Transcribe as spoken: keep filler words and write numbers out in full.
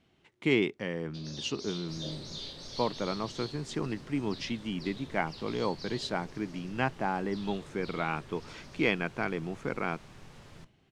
che ehm, so- ehm, porta alla nostra attenzione il primo C D dedicato alle opere sacre di Natale Monferrato. Chi è Natale Monferrato?